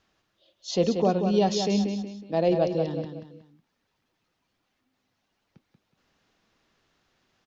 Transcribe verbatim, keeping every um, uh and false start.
Zeruko Argia zen garai batean.